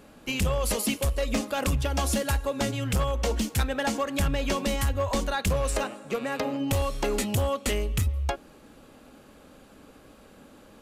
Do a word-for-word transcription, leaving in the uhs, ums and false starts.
Tiroso, si bote yuca rucha no se la come ni un loco. Cámbiamela por ñame, yo me hago otra cosa. Yo me hago un mote, un mote.